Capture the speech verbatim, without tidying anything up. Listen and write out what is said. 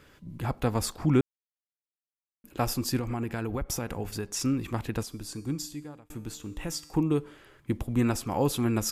hab da was Cooles. Lass uns dir doch mal eine geile Website aufsetzen. Ich mache dir das ein bisschen günstiger. Dafür bist du ein Testkunde. Wir probieren das mal aus. Und wenn das